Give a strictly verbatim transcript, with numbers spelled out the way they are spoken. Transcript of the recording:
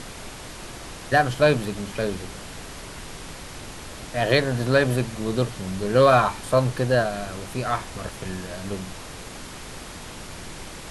لا مش لايبزيج مش لايبزيج يعني غير لايبزيج ودورتموند اللي هو حصان كده وفيه احمر في اللون.